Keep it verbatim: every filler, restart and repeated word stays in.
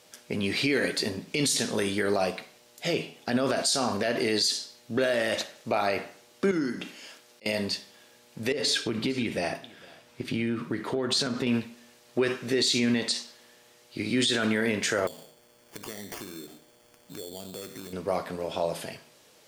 and you hear it and instantly you're like, hey, I know that song. That is Bleh by Bird. And this would give you that. If you record something with this unit, you use it on your intro, I guarantee you, you'll one day be in the Rock and Roll Hall of Fame.